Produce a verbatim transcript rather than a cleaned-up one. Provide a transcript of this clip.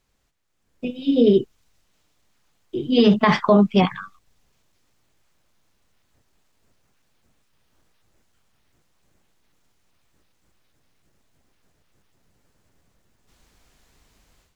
Sí, y estás confiado.